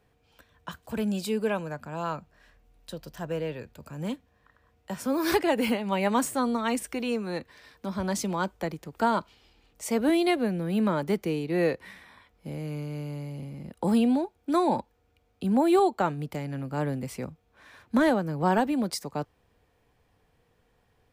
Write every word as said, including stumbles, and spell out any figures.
あ、これ にじゅうグラム だからちょっと食べれるとかね。その中で、まあ、山須さんのアイスクリームの話もあったりとか、セブンイレブンの今出ている、えー、お芋の芋羊羹みたいなのがあるんですよ。前はね、わらび餅とか